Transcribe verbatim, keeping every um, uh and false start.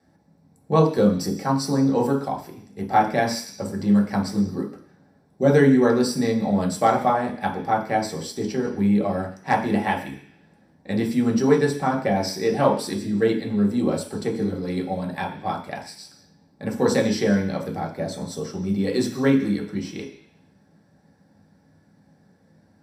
Welcome to Counseling Over Coffee, a podcast of Redeemer Counseling Group. Whether you are listening on Spotify, Apple Podcasts, or Stitcher, we are happy to have you. And if you enjoy this podcast, it helps if you rate and review us, particularly on Apple Podcasts. And of course, any sharing of the podcast on social media is greatly appreciated.